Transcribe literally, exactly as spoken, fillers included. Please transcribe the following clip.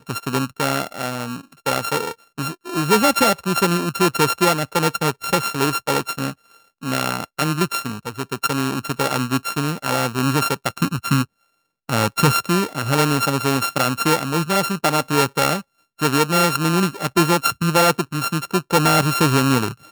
jako studentka, která se ze začátku jsem ji učil česky a nakonec jsme přešli společně na angličtinu, takže teď jsem ji učitel angličtiny, ale vím, že se taky učí česky a Helen je samozřejmě z Francie a možná si pamatujete, že v jedné z minulých epizod zpívala tu písničku Komáři se ženili.